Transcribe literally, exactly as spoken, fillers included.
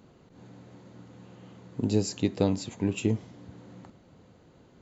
детские танцы включи